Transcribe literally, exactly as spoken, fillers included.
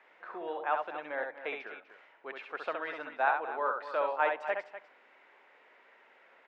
cool alphanumeric pager, which for some reason that would work. So I text